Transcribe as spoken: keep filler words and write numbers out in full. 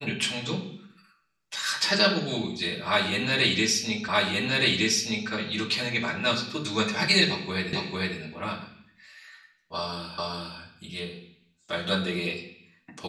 요청도 다 찾아보고 이제 아 옛날에 이랬으니까 아 옛날에 이랬으니까 이렇게 하는 게 맞나 해서 또 누구한테 확인을 받고 해야, 돼, 받고 해야 되는 거라 와, 와 이게 말도 안 되게